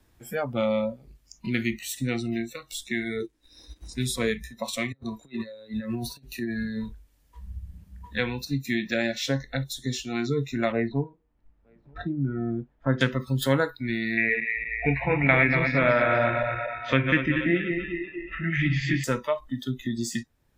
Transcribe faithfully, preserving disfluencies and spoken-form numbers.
le faire, bah, il avait plus qu'une raison de le faire, parce que sinon ça aurait pu partir en guerre. Donc il a, il a montré que il a montré que derrière chaque acte se cache une raison, et que la raison prime, euh... enfin, tu vas pas prendre sur l'acte, mais comprendre la raison, ça, ça aurait peut-être été plus judicieux de sa part plutôt que d'essayer